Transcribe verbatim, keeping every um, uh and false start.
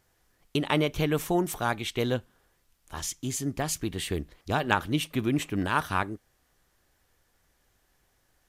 in einer Telefonfragestelle. Was ist denn das, bitteschön? Ja, nach nicht gewünschtem Nachhaken